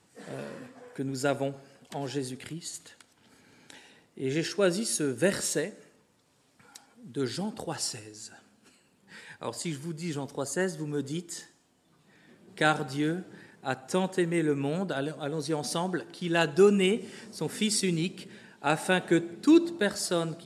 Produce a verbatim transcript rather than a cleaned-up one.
euh, que nous avons en Jésus-Christ. Et j'ai choisi ce verset de Jean trois seize. Alors si je vous dis Jean trois seize, vous me dites « Car Dieu a tant aimé le monde, allons-y ensemble, qu'il a donné son Fils unique, afin que toute personne